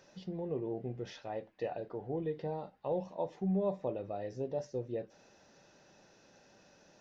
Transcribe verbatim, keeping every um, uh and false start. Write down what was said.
In Monologen beschreibt der Alkoholiker auch auf humorvolle Weise das Sowjet.